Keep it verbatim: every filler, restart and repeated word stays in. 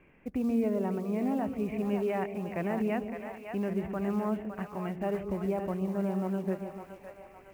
Siete y media de la mañana, las seis y media en Canarias, y nos disponemos a comenzar este día poniéndolo en manos de Dios.